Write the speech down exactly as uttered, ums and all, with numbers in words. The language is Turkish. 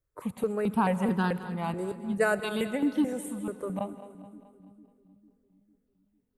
Kurtulmayı tercih ederdim yani. Mücadele ederim ki hırsızlıktan.